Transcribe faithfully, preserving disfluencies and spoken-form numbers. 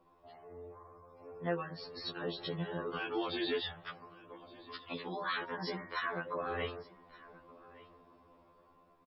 No one's supposed to know. And what is it? It all happens in Paraguay.